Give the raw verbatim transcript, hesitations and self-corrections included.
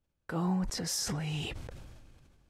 Go to sleep.